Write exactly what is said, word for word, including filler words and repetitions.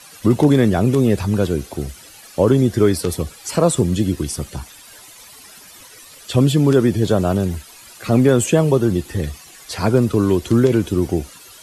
물고기는 양동이에 담가져 있고 얼음이 들어있어서 살아서 움직이고 있었다. 점심 무렵이 되자 나는 강변 수양버들 밑에 작은 돌로 둘레를 두르고